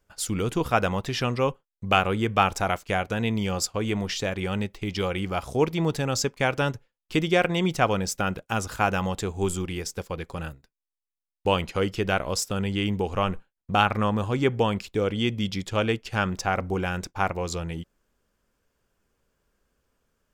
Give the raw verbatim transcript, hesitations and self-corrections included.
محصولات و خدماتشان را برای برطرف کردن نیازهای مشتریان تجاری و خردی متناسب کردند که دیگر نمی توانستند از خدمات حضوری استفاده کنند. بانک‌هایی که در آستانه این بحران برنامه‌های بانکداری دیجیتال کمتر بلند پروازانه‌ای